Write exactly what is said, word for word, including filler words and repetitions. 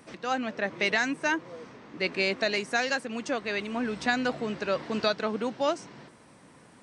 Toda nuestra esperanza de que esta ley salga, hace mucho que venimos luchando junto, junto a otros grupos